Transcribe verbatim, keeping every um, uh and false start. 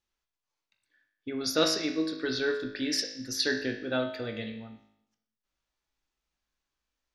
He was thus able to preserve the peace of the circuit without killing anyone.